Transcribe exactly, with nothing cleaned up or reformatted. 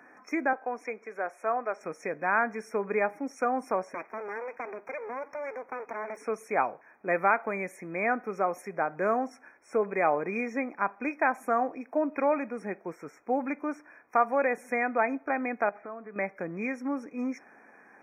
e da conscientização da sociedade sobre a função socioeconômica do tributo e do controle social, levar conhecimentos aos cidadãos sobre a origem, aplicação e controle dos recursos públicos, favorecendo a implementação de mecanismos e